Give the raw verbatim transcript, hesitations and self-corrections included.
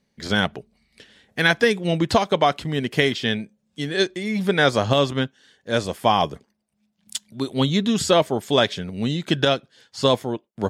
example. And I think when we talk about communication, you know, even as a husband, as a father, when you do self-reflection, when you conduct self-reflection,